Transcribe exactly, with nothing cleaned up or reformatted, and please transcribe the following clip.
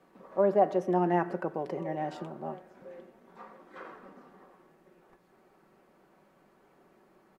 Or is that just non-applicable to international law?